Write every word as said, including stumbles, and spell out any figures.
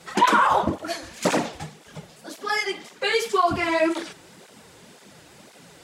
Ow! Let's play the baseball game.